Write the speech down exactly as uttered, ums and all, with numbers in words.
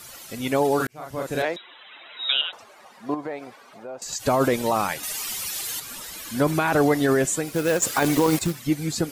And you know what we're going to talk about today? Moving the starting line. No matter when you're listening to this, I'm going to give you some